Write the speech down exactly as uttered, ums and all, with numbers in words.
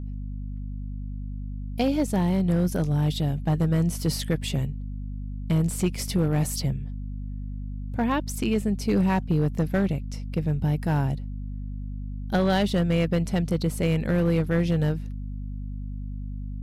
Ahaziah knows Elijah by the men's description and seeks to arrest him. Perhaps he isn't too happy with the verdict given by God. Elijah may have been tempted to say an earlier version of